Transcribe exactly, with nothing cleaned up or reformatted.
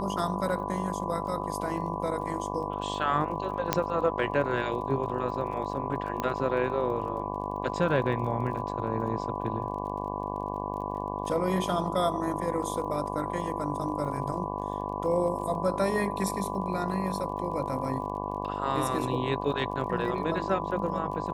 तो शाम का रखते हैं या सुबह का, किस टाइम का रखें उसको? शाम का मेरे हिसाब से ज़्यादा बेटर रहेगा, क्योंकि वो थोड़ा सा मौसम भी ठंडा सा रहेगा और अच्छा रहेगा, इन्वायरमेंट अच्छा रहेगा ये सब के लिए। चलो ये शाम का मैं फिर उससे बात करके ये कंफर्म कर देता हूँ। तो अब बताइए किस किस को बुलाना है, ये सब तो बता भाई। किस हाँ किस नहीं, को ये तो देखना पड़ेगा मेरे हिसाब से। अगर वहाँ पे से